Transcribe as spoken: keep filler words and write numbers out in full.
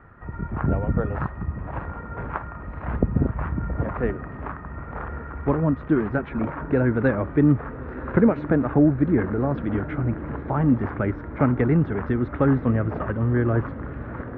No umbrellas. Okay. What I want to do is actually get over there. I've been pretty much spent the whole video, the last video, trying to find this place, trying to get into it. It was closed on the other side, and realised